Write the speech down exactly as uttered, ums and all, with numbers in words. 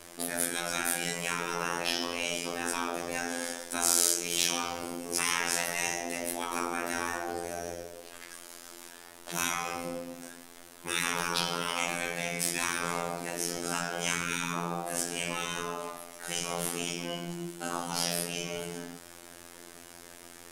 Frieden, auch Frieden.